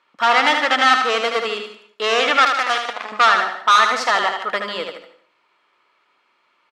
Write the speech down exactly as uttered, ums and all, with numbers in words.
ഭരണഘടനാ ഭേദഗതിയിൽ ഏഴു വർഷങ്ങൾക്ക് മുമ്പാണ് പാഠശാല തുടങ്ങിയത്.